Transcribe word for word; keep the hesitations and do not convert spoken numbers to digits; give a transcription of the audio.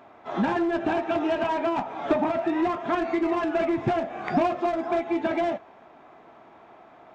नान्य साइकिल दिया जाएगा तो फरतुल्लाह खान की नुमाइंदगी से दो सौ रुपए की जगह